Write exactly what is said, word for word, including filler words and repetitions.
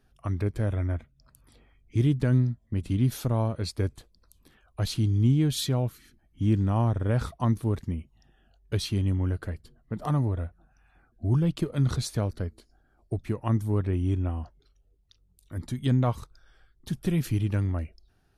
aan dit herinner. Hierdie ding met hierdie vraag is dit, as jy nie jouself hierna reg antwoord nie, is jy in die moeilikheid. Met ander woorde, hoe lyk jou ingesteldheid op jou antwoorde hierna? En toe eendag, toe tref hierdie ding my.